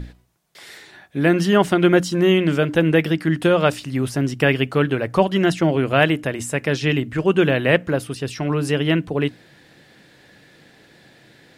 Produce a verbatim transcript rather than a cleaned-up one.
Lundi, en fin de matinée, une vingtaine d'agriculteurs affiliés au syndicat agricole de la coordination rurale est allé saccager les bureaux de la L E P, l'association lozérienne pour les